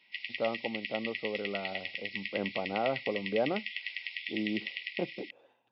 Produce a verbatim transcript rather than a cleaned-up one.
estaban comentando sobre las em- empanadas colombianas y